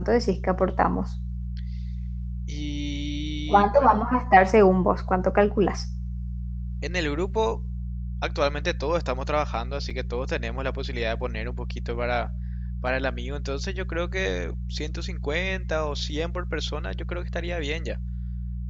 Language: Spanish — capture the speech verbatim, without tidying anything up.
decís que aportamos? Y ¿Cuánto bueno, vamos a estar según vos? ¿Cuánto calculás? en el grupo actualmente todos estamos trabajando, así que todos tenemos la posibilidad de poner un poquito para, para el amigo. Entonces yo creo que ciento cincuenta o cien por persona, yo creo que estaría bien ya.